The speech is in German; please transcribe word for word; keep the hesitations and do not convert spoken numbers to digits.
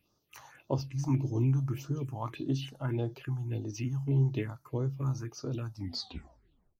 Aus diesem Grunde befürworte ich eine Kriminalisierung der Käufer sexueller Dienste.